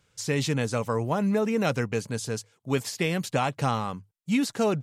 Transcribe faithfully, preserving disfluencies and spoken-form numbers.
Cision has over one million other businesses with Stamps dot com. Use code